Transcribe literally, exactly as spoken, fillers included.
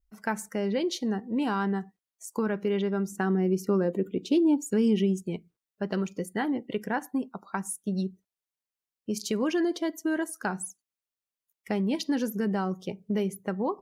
Кавказская женщина Миана. Скоро переживем самое веселое приключение в своей жизни, потому что с нами прекрасный абхазский гид. И с чего же начать свой рассказ? Конечно же, с гадалки, да и с того,